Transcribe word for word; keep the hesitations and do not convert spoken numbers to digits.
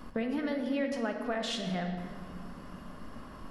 Bring him in here till I question him.